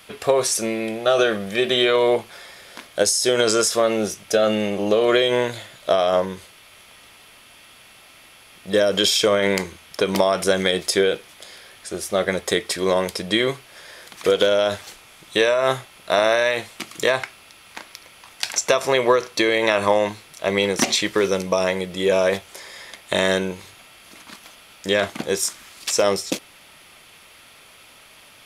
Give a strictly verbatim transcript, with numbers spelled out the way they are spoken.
Post another video as soon as this one's done loading. Um, yeah, just showing the mods I made to it, because it's not going to take too long to do. But uh, yeah, I yeah, it's definitely worth doing at home. I mean, it's cheaper than buying a D I, and yeah, it sounds